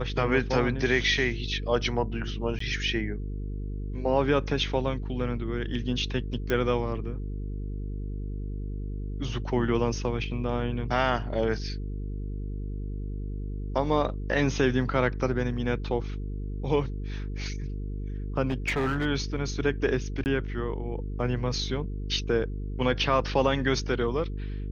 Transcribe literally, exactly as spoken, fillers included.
Tabii tabii hiç... direkt şey hiç acıma duygusu hiçbir şey yok. Mavi ateş falan kullanıyordu, böyle ilginç teknikleri de vardı. Zuko ile olan savaşında aynen. Ha evet. Ama en sevdiğim karakter benim yine Toph. O hani körlüğü üstüne sürekli espri yapıyor o animasyon. İşte buna kağıt falan gösteriyorlar.